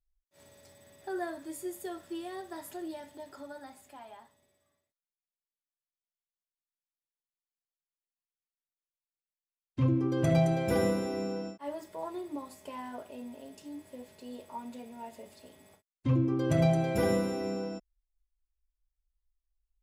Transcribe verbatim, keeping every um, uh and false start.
Hello, this is Sofia Vasilyevna Kovalevskaya. I was born in Moscow in eighteen fifty on January fifteenth.